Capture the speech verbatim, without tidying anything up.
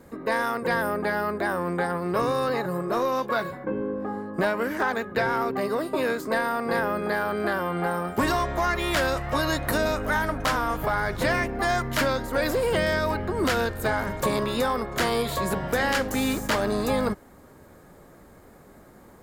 Down, down, down, down, down, no, they don't know better. Never had a doubt, they gon' hear us now, now, now, now, now. We gon' party up with a cup round a bonfire. Jacked up trucks, raising hell with the mud tie. Candy on the plane, she's a bad beat, money in the